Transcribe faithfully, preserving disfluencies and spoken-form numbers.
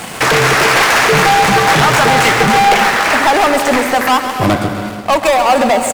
Hello, Mister Mustafa. Okay, all the best.